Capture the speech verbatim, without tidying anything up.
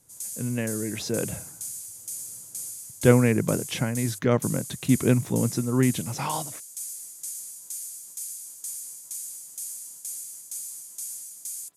And the narrator said, donated by the Chinese government to keep influence in the region. I was like, oh, the f-.